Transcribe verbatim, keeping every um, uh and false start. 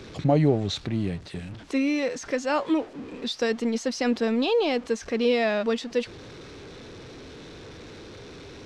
Мое восприятие. Ты сказал, ну, что это не совсем твое мнение, это скорее больше точка